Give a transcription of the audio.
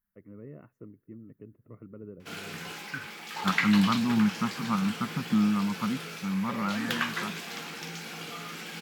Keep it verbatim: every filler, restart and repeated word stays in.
الأجنبية أحسن بكتير من إنك أنت تروح البلد الأجنبية دي. عشان برضه مش نفس مش نفس المصاريف من بره يعني.